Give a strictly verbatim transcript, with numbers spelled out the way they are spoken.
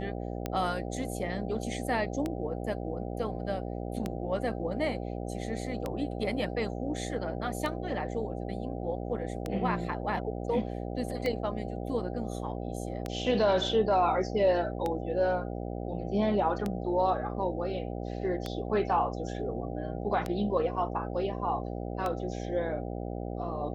呃，之前尤其是在中国，在国在我们的祖国，在国内其实是有一点点被忽视的。那相对来说，我觉得英国或者是国外、海外、欧洲对在这一方面就做得更好一些。是的，是的，而且我觉得我们今天聊这么多，然后我也是体会到，就是我们不管是英国也好，法国也好，还有就是呃